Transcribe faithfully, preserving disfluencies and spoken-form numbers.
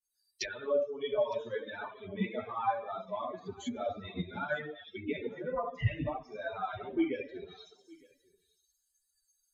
Down about twenty dollars right now. We make a high last August of two thousand eighty-nine. We get, we get about ten bucks of that high. What we get to?